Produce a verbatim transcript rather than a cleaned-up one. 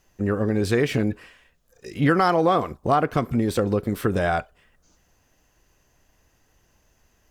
in your organization, you're not alone. A lot of companies are looking for that.